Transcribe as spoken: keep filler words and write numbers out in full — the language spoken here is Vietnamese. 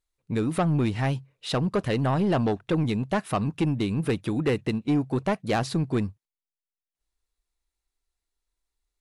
Ngữ văn mười hai, Sống có thể nói là một trong những tác phẩm kinh điển về chủ đề tình yêu của tác giả Xuân Quỳnh.